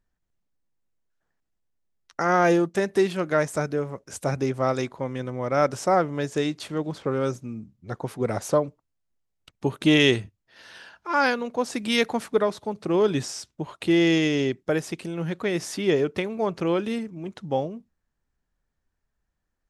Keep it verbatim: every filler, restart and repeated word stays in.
Ah, eu tentei jogar Stardew, Stardew Valley com a minha namorada, sabe? Mas aí tive alguns problemas n- na configuração, porque ah, eu não conseguia configurar os controles, porque parecia que ele não reconhecia. Eu tenho um controle muito bom.